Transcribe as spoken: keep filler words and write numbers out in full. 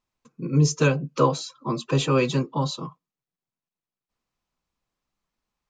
Mister Doss on Special Agent also.